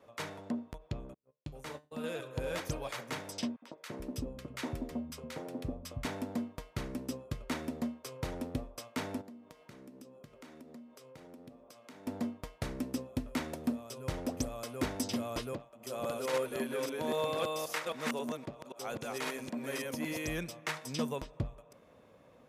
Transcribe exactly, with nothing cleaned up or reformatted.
وظليت وحدي قالوا قالوا لي للموت نظل عذابين ميتين نظل